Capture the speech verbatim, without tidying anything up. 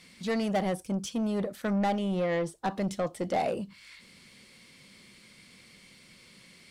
journey that has continued for many years up until today.